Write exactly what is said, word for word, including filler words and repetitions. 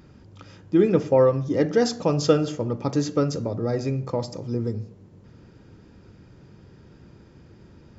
During the forum he addressed concerns from the participants about the rising cost of living